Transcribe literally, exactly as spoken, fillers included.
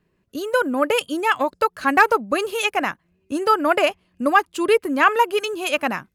ᱤᱧ ᱫᱚ ᱱᱚᱸᱰᱮ ᱤᱧᱟᱹᱜ ᱚᱠᱛᱚ ᱠᱷᱟᱸᱰᱟᱣ ᱫᱚ ᱵᱟᱹᱧ ᱦᱮᱡ ᱟᱠᱟᱱᱟ ! ᱤᱧ ᱫᱚ ᱱᱚᱸᱰᱮ ᱱᱚᱣᱟ ᱪᱩᱨᱤᱛ ᱧᱟᱢ ᱞᱟᱹᱜᱤᱫ ᱤᱧ ᱦᱮᱡ ᱟᱠᱟᱱᱟ ᱾